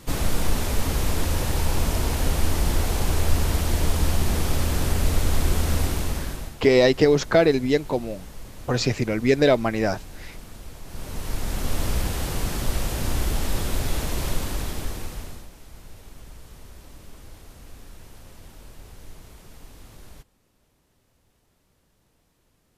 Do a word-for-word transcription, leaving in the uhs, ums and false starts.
Que hay que buscar el bien común, por así decirlo, el bien de la humanidad.